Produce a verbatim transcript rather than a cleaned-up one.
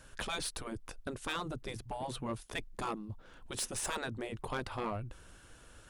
close to it and found that these balls were of thick gum, which the sun had made quite hard.